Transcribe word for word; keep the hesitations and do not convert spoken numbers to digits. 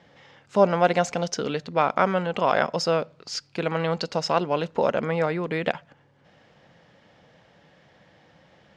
För honom var det ganska naturligt att bara, ja men nu drar jag. Och så skulle man nog inte ta så allvarligt på det, men jag gjorde ju det.